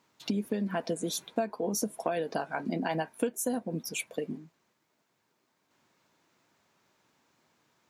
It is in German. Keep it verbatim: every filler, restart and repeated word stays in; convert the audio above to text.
Stiefeln hatte sichtbar große Freude daran, in einer Pfütze herumzuspringen.